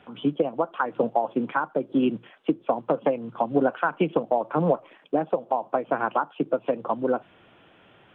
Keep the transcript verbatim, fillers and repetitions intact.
ชี้แจงว่าไทยส่งออกสินค้าไปจีน สิบสองเปอร์เซ็นต์ ของมูลค่าที่ส่งออกทั้งหมดและส่งออกไปสหรัฐ สิบเปอร์เซ็นต์ ของมูลค่า